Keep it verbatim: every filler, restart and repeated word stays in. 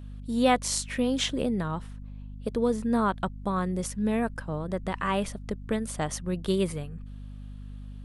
Yet, strangely enough, it was not upon this miracle that the eyes of the princess were gazing.